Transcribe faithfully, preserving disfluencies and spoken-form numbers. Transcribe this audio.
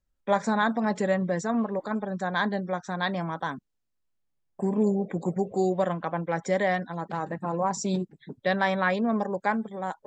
Pelaksanaan pengajaran bahasa memerlukan perencanaan dan pelaksanaan yang matang. Guru, buku-buku, perlengkapan pelajaran, alat-alat evaluasi, dan lain-lain memerlukan